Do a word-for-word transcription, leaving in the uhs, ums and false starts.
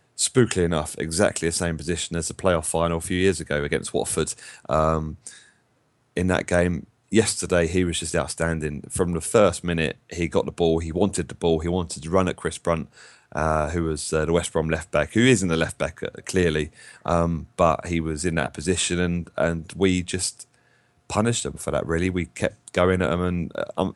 spookily enough, exactly the same position as the playoff final a few years ago against Watford. Um, in that game yesterday, he was just outstanding. From the first minute, he got the ball, he wanted the ball, he wanted to run at Chris Brunt, uh, who was uh, the West Brom left back, who isn't a left back, uh, clearly, um, but he was in that position, and, and we just punished them for that, really. We kept going at them, and um,